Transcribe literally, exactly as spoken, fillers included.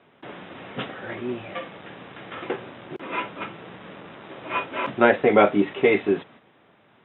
Pretty. The nice thing about these cases